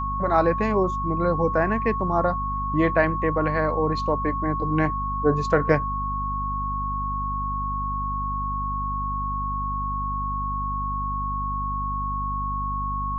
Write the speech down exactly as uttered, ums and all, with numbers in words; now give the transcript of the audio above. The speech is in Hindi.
बना लेते हैं उस, मतलब होता है ना कि तुम्हारा ये टाइम टेबल है और इस टॉपिक में तुमने रजिस्टर किया।